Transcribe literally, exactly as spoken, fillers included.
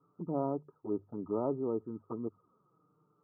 back with congratulations from the